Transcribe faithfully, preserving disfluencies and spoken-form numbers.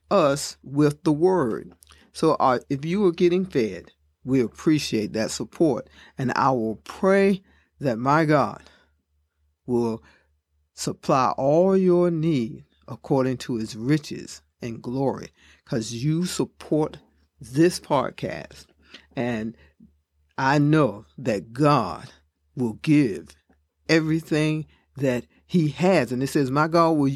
us with the word. So uh, if you are getting fed, we appreciate that support. And I will pray that my God will supply all your need according to his riches and glory, because you support this podcast. And I know that God will give everything that he has. And it says, my God will